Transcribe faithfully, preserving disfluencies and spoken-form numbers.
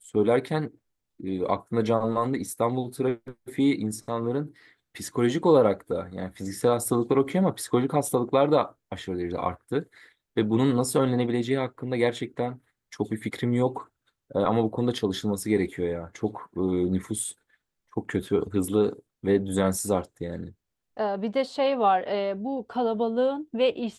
söylerken e, aklımda canlandı. İstanbul trafiği insanların psikolojik olarak da, yani fiziksel hastalıklar okuyor ama psikolojik hastalıklar da aşırı derecede arttı. Ve bunun nasıl önlenebileceği hakkında gerçekten çok bir fikrim yok. E, ama bu konuda çalışılması gerekiyor ya. Çok e, nüfus çok kötü, hızlı ve düzensiz arttı yani. Ee, Bir de şey var, e, bu kalabalığın ve iş